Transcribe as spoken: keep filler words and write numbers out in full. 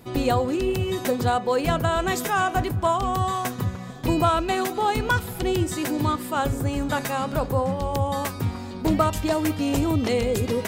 Piauí, canja boiada na estrada de pó. Bumba meu boi mafrense rumo à fazenda Cabrobó. Bumba Piauí pioneiro,